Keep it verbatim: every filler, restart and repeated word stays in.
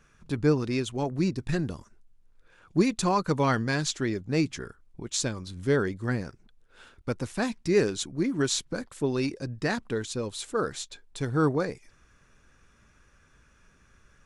Stability is what we depend on. We talk of our mastery of nature, which sounds very grand. But the fact is, we respectfully adapt ourselves first to her ways.